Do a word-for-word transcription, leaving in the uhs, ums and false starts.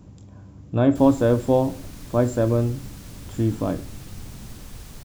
nine four seven four five seven three five